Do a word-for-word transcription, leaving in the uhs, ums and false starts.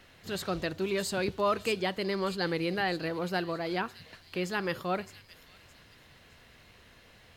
Nuestros contertulios hoy porque ya tenemos la merienda del Rebós de Alboraya, que es la mejor